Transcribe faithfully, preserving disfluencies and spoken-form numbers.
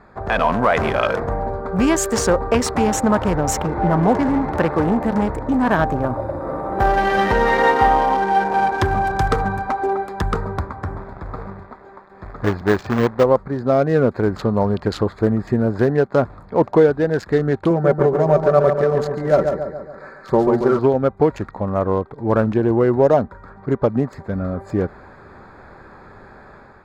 and on radio. Вие сте со Ес Би Ес на македонски, на мобилен, преку интернет и на радио. Ес Би Ес им оддава признание на традиционалните собственици на земјата, од која денеска емитуваме програмата на македонски јазик. Со ова изразуваме почит кон народот Воранџелево и Воранг, припадниците на нацијата.